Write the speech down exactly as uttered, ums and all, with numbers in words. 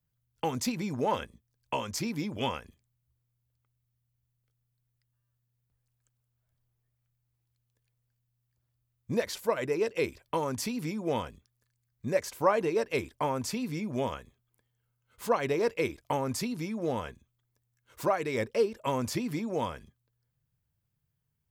On T V One. On T V One. Next Friday at eight on T V One. Next Friday at eight on T V One. Friday at eight on T V One. Friday at eight on T V One.